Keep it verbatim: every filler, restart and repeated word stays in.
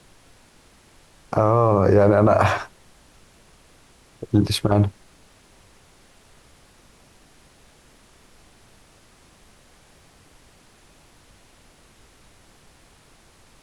اه يعني انا اشمعنى؟